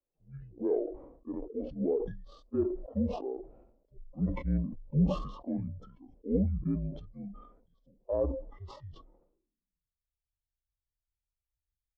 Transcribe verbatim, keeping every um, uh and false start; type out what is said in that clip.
Well, then of course you are a step closer to breaking those physical limitations. All you then need to do is to add pieces